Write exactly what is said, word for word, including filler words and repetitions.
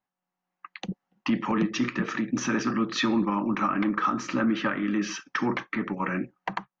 Die Politik der Friedensresolution war unter einem Kanzler Michaelis totgeboren.